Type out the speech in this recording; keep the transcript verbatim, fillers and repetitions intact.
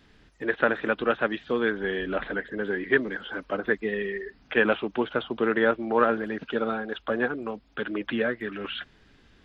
en esta legislatura se ha visto desde las elecciones de diciembre. O sea, parece que, que la supuesta superioridad moral de la izquierda en España no permitía que los